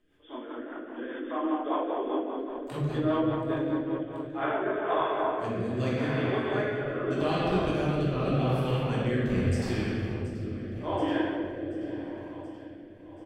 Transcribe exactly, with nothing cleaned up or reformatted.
Okay. And like, the dog took the cut on the bottom off of my beer cans too.